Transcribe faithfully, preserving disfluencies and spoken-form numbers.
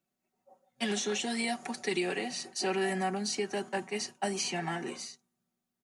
En los ocho días posteriores se ordenaron siete ataques adicionales.